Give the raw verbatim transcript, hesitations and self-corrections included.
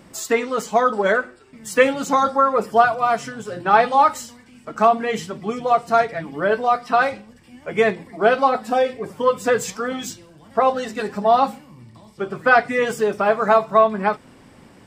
Stainless hardware. Stainless hardware with flat washers and nylocks. A combination of blue Loctite and red Loctite. Again, red Loctite with Phillips head screws probably is going to come off. But the fact is, if I ever have a problem and have